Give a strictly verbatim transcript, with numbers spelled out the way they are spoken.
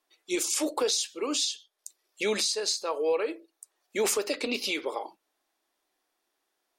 Yefukk asefrus, yules-as taɣuri, yufa-t akken i t-yebɣa.